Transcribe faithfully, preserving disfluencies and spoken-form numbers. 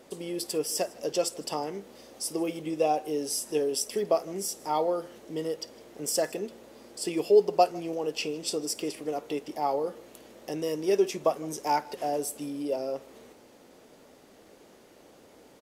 will be used to set, adjust the time. So the way you do that is there's three buttons, hour, minute, and second. So you hold the button you want to change, so in this case we're going to update the hour, and then the other two buttons act as the uh,